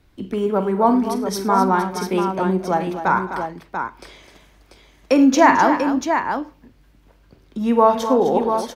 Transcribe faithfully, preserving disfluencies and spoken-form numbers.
bead when we want the smile line to be, and we blend back. In gel, in gel, you are taught